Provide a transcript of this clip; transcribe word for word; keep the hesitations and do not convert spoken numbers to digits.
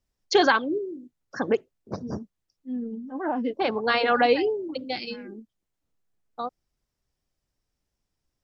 chưa dám khẳng định. Ừ, đúng rồi. Có thể một ngày nào đấy mình lại ừ.